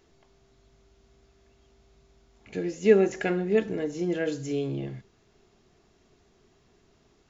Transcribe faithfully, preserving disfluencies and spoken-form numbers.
как сделать конверт на день рождения